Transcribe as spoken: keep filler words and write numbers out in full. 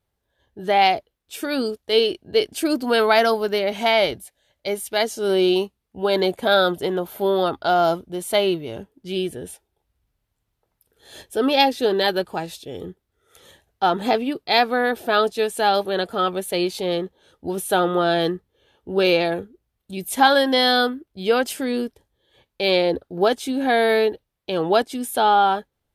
that truth, they, the truth went right over their heads, especially when it comes in the form of the Savior, Jesus. So let me ask you another question. Um, have you ever found yourself in a conversation with someone where you telling them your truth and what you heard and what you saw,